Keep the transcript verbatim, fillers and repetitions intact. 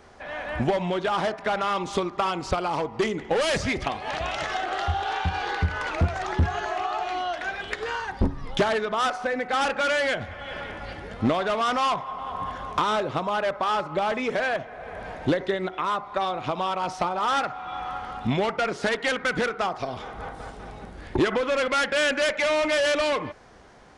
वो मुजाहिद का नाम सुल्तान सलाहुद्दीन ओवैसी था। क्या इस बात से इनकार करेंगे? नौजवानों, आज हमारे पास गाड़ी है, लेकिन आपका और हमारा सालार मोटरसाइकिल पे फिरता था। ये बुजुर्ग बैठे हैं, देखे होंगे ये लोग।